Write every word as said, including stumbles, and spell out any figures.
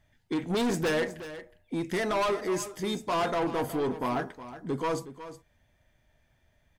It means that ethanol is three part out of four part because